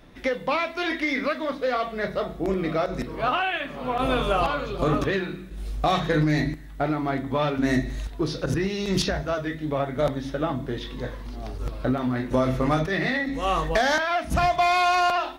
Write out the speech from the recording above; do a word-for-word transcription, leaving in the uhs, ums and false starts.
कि बातिल की रगों से आपने सब खून निकाल दिया। और फिर आखिर में अल्लामा इकबाल ने उस अजीम शहजादे की बारगाह में सलाम पेश किया। अल्लामा इकबाल फरमाते हैं, ऐसा